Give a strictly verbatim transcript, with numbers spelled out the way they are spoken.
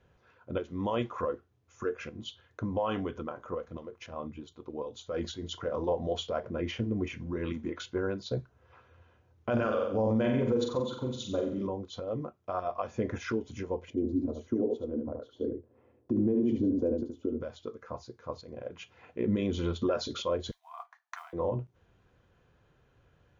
And those micro frictions, combined with the macroeconomic challenges that the world's facing, to create a lot more stagnation than we should really be experiencing. And now, while many of those consequences may be long-term, uh, I think a shortage of opportunities has short-term impacts too. Diminishes incentives to invest at the cutting edge. It means there's less exciting work going on.